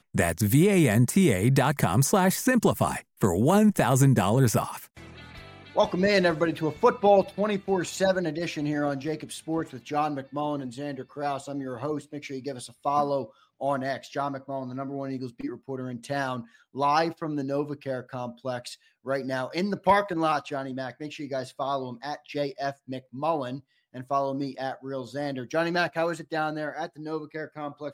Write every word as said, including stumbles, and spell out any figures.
That's V-A-N-T-A dot com slash simplify for one thousand dollars off. Welcome in, everybody, to a Football twenty-four seven edition here on Jacob Sports with John McMullen and Xander Kraus. I'm your host. Make sure you give us a follow on X. John McMullen, the number one Eagles beat reporter in town, live from the NovaCare complex right now in the parking lot, Johnny Mac. Make sure you guys follow him at J F McMullen and follow me at Real Xander. Johnny Mac, how is it down there at the NovaCare complex?